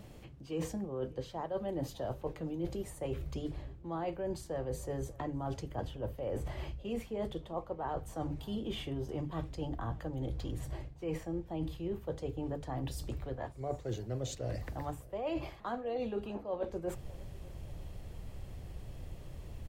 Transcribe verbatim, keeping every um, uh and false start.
Jason Wood, the Shadow Minister for Community Safety, Migrant Services and Multicultural Affairs. He's here to talk about some key issues impacting our communities. Jason, thank you for taking the time to speak with us. My pleasure. Namaste. Namaste. I'm really looking forward to this.